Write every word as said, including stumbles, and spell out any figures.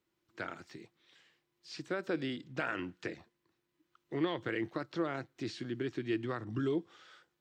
Si tratta di Dante, un'opera in quattro atti sul libretto di Edouard Blot,